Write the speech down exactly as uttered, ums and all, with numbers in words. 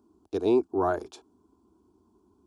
It ain't right.